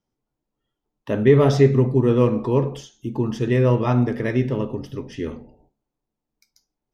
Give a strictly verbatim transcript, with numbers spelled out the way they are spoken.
També va ser procurador en Corts i conseller del Banc de Crèdit a la Construcció.